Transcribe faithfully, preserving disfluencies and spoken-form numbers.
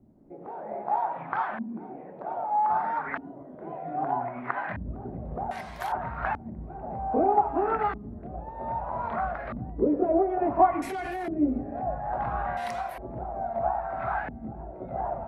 Looks like we're getting this party started.